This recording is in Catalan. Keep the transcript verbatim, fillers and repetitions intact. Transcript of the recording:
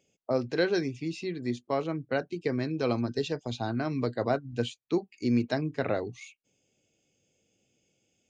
Els tres edificis disposen pràcticament de la mateixa façana amb acabat d'estuc imitant carreus.